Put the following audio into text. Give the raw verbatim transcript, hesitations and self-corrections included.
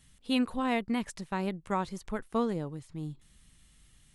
He inquired next if I had brought his portfolio with me.